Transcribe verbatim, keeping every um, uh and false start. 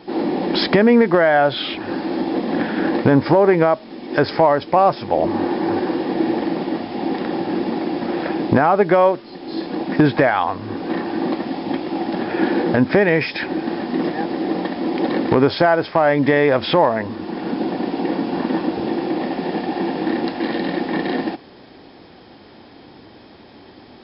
skimming the grass, then floating up as far as possible. Now the goat is down and finished with a satisfying day of soaring.